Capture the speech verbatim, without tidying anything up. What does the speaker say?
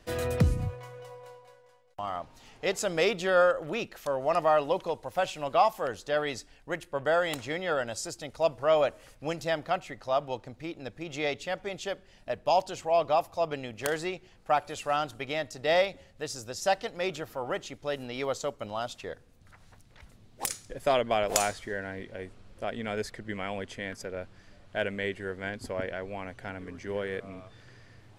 Tomorrow. It's a major week for one of our local professional golfers. Derry's Rich Barbarian Junior, an assistant club pro at Windham Country Club, will compete in the P G A Championship at Baltusrol Golf Club in New Jersey. Practice rounds began today. This is the second major for Rich. He played in the U S Open last year. I thought about it last year, and I, I thought, you know, this could be my only chance at a at a major event, so I, I want to kind of enjoy it and